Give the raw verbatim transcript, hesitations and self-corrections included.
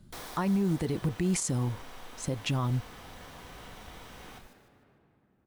"I knew that it would be so," said John.